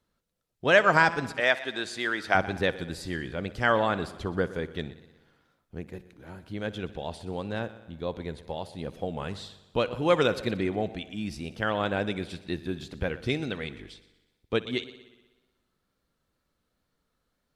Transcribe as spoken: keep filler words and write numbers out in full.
Whatever happens after this series happens after the series. I mean, Carolina's terrific, and I mean, can you imagine if Boston won that? You go up against Boston, you have home ice. But whoever that's going to be, it won't be easy. And Carolina, I think, is just is just a better team than the Rangers. But you,